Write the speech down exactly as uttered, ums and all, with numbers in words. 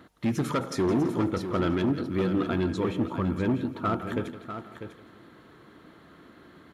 Diese Fraktion und das Parlament werden einen solchen Konvent tatkräftig